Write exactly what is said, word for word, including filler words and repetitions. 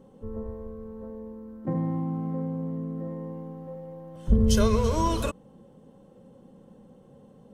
Children